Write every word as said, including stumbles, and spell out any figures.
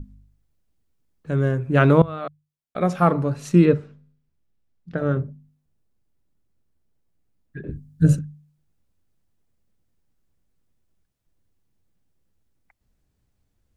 تمام، يعني هو راس حربة سي اف. تمام. بس